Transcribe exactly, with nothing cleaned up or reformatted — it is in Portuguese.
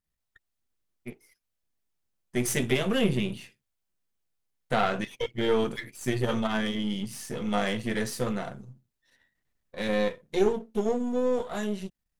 Tem que ser bem abrangente. Tá, deixa eu ver outra que seja mais, mais direcionado. É, eu tomo as